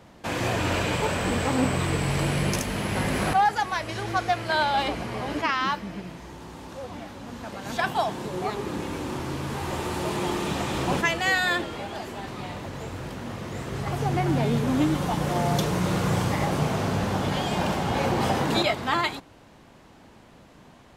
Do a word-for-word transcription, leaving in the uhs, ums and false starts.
โทรศัพท์ใหม่มีรูปเขาเต็มเลยขอบคุณครับชัฟเฟิลของใครน่ะเขาจะเล่นใหญ่ยังไม่มีของเกลียดหน้า